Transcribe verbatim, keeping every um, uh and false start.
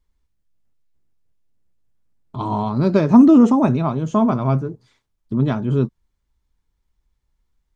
哦，那对他们都是双反挺好，因为双反的话，这怎么讲就是